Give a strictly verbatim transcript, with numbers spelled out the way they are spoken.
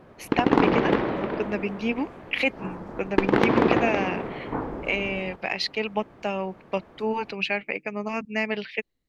ستامب كده كنا بنجيبه، ختم كنا بنجيبه كده، آه، بأشكال بطة وبطوط ومش عارفة ايه، كنا نقعد نعمل الختم